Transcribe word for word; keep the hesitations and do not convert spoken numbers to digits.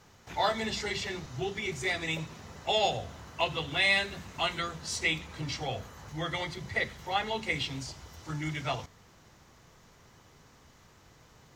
Our administration will be examining all of the land under state control. We're going to pick prime locations for new development.